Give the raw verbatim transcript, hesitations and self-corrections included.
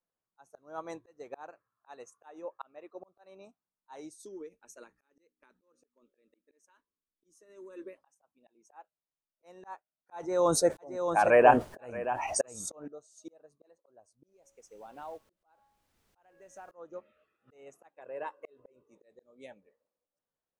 hasta nuevamente llegar al estadio Américo Montanini. Ahí sube hasta la calle catorce con treinta y tres A y se devuelve hasta finalizar en la calle once, calle once carrera, carrera treinta. Son los cierres viales o las vías que se van a ocupar para el desarrollo de esta carrera el veintitrés de noviembre.